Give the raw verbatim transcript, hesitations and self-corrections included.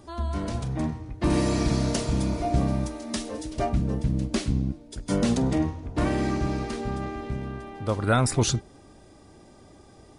Dobar dan, slušate